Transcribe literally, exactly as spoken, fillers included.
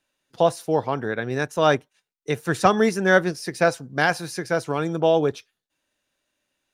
plus four hundred. I mean, that's like, if for some reason they're having success, massive success running the ball, which